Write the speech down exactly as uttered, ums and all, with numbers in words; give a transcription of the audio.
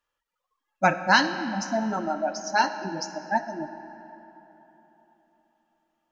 Per tant, va ser un home versat i destacat en el camp.